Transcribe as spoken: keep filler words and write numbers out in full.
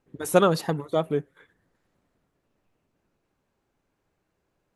بس انا مش حابه، مش عارف ليه.